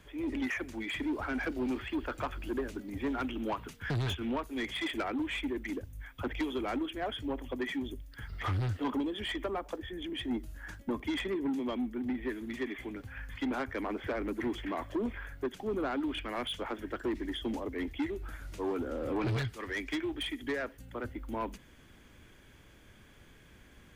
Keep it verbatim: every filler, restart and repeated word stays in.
اللي يحبوا يشريوا. احنا نحبوا نرسيو ثقافه البيع بالميزان عند المواطن باش المواطن ما يكشيش العلوش شي بلا، خاطر كي يوزن العلوش ما يعرفش المواطن قداش يوزن، دونك ما نجمش يطلع قداش ينجم يشريه. دونك كي يشريه بالميزان، الميزان يكون كيما هكا مع السعر مدروس ومعقول، تكون العلوش ما نعرفش بحسب التقريب اللي يسموا أربعين كيلو ولا ولا واحد وأربعين كيلو باش يتباع براتيكمون